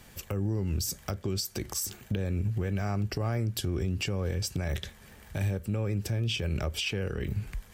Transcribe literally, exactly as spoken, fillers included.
a room's acoustics. Then, when I'm trying to enjoy a snack, I have no intention of sharing.